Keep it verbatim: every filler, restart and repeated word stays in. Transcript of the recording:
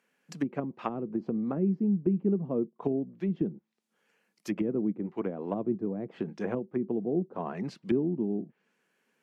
to become part of this amazing beacon of hope called Vision. Together we can put our love into action to help people of all kinds build or